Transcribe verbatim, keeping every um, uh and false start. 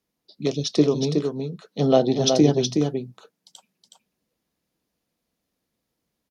y el estilo Ming en la dinastía Ming.